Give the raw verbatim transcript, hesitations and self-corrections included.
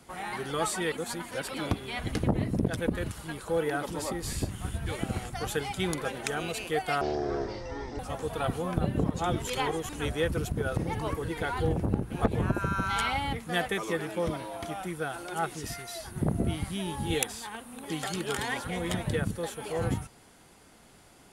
Δηλώσει εκτός κάθε τέτοιοι χώροι άθλησης προσελκύουν τα παιδιά μας και τα αποτραβούν από άλλους χώρους με ιδιαίτερους πειρασμούς, με πολύ κακό ακόλουθο. Μια τέτοια λοιπόν κοιτίδα άθλησης, πηγή υγείας, πηγή πολιτισμού είναι και αυτός ο χώρος.